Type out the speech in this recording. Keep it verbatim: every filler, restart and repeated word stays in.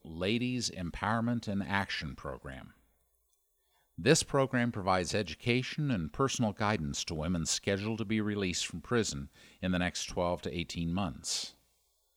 Ladies Empowerment and Action Program. This program provides education and personal guidance to women scheduled to be released from prison in the next twelve to eighteen months.